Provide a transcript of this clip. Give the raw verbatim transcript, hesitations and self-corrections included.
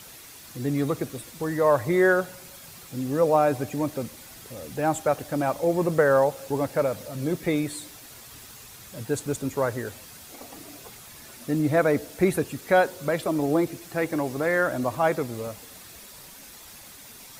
And then you look at the, where you are here, and you realize that you want the uh, downspout to come out over the barrel. We're going to cut a, a new piece at this distance right here. Then you have a piece that you cut based on the length that you've taken over there and the height of the